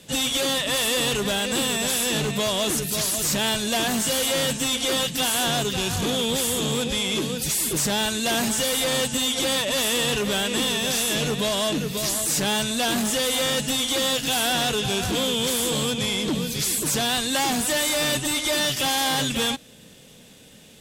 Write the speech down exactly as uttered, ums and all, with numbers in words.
دیگه اربن ارباز چند لحظه دیگه غرق خونی چند لحظه دیگه اربن ارباب چند لحظه دیگه غرق خونی چند لحظه دیگه قلب